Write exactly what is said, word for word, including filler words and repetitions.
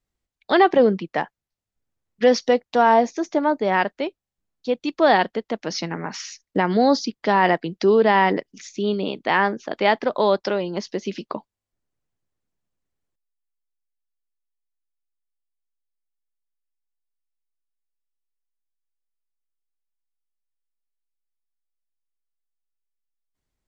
Una preguntita. Respecto a estos temas de arte, ¿qué tipo de arte te apasiona más? ¿La música, la pintura, el cine, danza, teatro o otro en específico?